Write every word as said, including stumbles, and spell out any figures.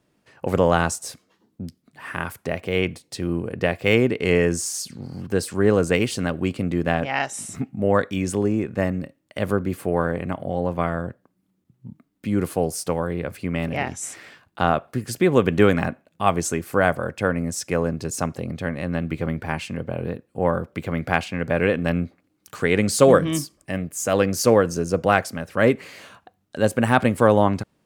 over the last half decade to a decade is this realization that we can do that yes. more easily than ever before in all of our beautiful story of humanity. Yes. Uh, because people have been doing that obviously forever, turning a skill into something and turn and then becoming passionate about it, or becoming passionate about it and then creating swords mm-hmm. and selling swords as a blacksmith, right? That's been happening for a long time.